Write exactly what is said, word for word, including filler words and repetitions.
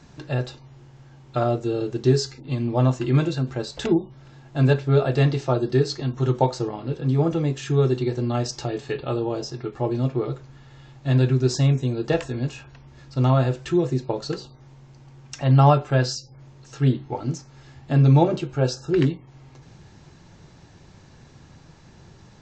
at uh, the, the disk in one of the images and press two, and that will identify the disk and put a box around it. And you want to make sure that you get a nice tight fit, otherwise it will probably not work. And I do the same thing with the depth image. So now I have two of these boxes, and now I press three once. And the moment you press three,